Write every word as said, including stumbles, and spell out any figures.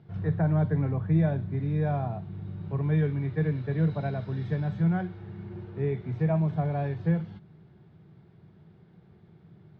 esta nueva tecnología adquirida por medio del Ministerio del Interior para la Policía Nacional. Eh, quisiéramos agradecer